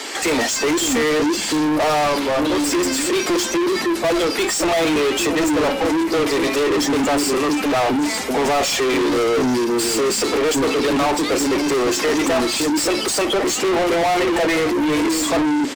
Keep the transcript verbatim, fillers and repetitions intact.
și um, nu-ți este frică, știi, poate un pic să mai cedezi de la punctul de vedere și ca să nu știu, dar cumva și să, să privești totul din altă perspectivă, știi, adică sunt, sunt știi, unde oameni care sunt